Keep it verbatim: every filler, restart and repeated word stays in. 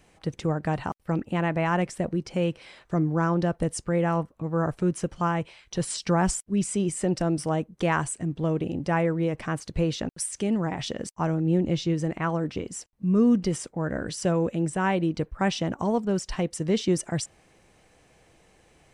to our gut health, from antibiotics that we take, from Roundup that's sprayed out over our food supply, to stress. We see symptoms like gas and bloating, diarrhea, constipation, skin rashes, autoimmune issues, and allergies, mood disorders. So anxiety, depression, all of those types of issues are